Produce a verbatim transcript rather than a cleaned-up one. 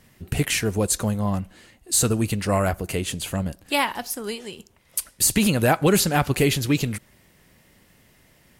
picture of what's going on so that we can draw our applications from it. Yeah, absolutely. Speaking of that, what are some applications we can